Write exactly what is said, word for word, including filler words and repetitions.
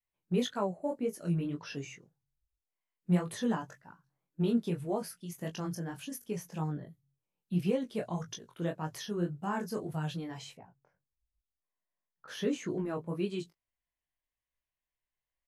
mieszkał chłopiec o imieniu Krzysiu. Miał trzy latka, miękkie włoski sterczące na wszystkie strony i wielkie oczy, które patrzyły bardzo uważnie na świat. Krzysiu umiał powiedzieć